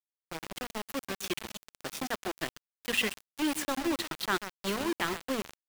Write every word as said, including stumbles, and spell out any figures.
我们就会负责起来。核心的部分就是预测牧场上牛羊喂